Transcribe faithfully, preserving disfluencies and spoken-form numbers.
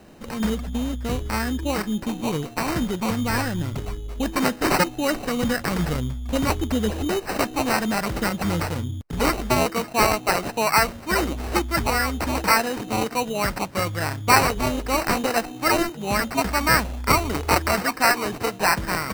will make vehicles are important to you and to the environment. With an efficient four-cylinder engine connected to the smooth shifting automatic transmission, this vehicle qualifies for our free Super Guarantee Autos Vehicle Warranty Program. Buy a vehicle and get a free warranty from us only at every car listed dot com.